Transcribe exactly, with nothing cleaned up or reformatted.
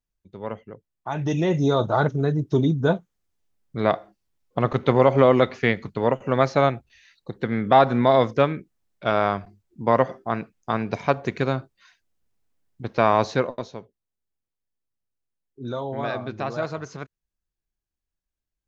كنت بروح له. عند النادي، اه ده عارف النادي التوليب ده. لا، انا كنت بروح له، اقول لك فين كنت بروح له مثلا. كنت من بعد الموقف ده آه بروح عن... عند حد كده بتاع عصير قصب. اللي هو م- عند بتاع عصير قصب الواحد. لسه فاتح.